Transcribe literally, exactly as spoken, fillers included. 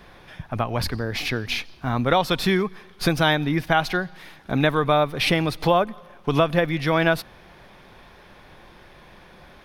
about Wesker Parish Church. Um, but also, too, since I am the youth pastor, I'm never above a shameless plug. Would love to have you join us